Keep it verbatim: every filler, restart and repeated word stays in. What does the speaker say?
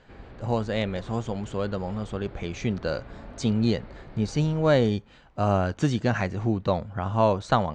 或者是 A M S 或者我们所谓的蒙特梭利培训的经验，你是因为呃自己跟孩子互动，然后上网